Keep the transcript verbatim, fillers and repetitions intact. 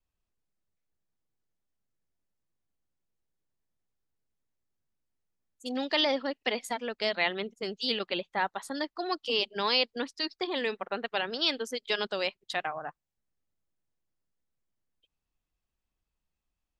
Si nunca le dejó expresar lo que realmente sentí y lo que le estaba pasando, es como que no, e- no estuviste en lo importante para mí, entonces yo no te voy a escuchar ahora.